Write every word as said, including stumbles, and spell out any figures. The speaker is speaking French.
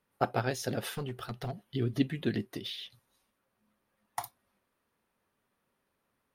Apparaissent à la fin du printemps et au début de l'été.